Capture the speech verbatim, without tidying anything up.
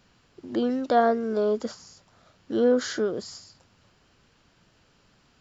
Linda needs new shoes.